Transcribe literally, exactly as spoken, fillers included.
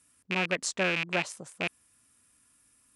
Margaret stirred restlessly.